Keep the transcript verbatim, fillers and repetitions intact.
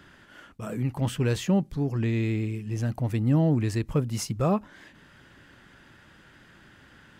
bah, une consolation pour les, les inconvénients ou les épreuves d'ici-bas.